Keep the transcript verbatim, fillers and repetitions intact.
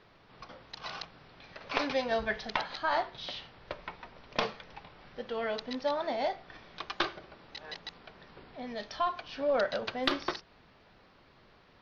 Moving over to the hutch, the door opens on it, and the top drawer opens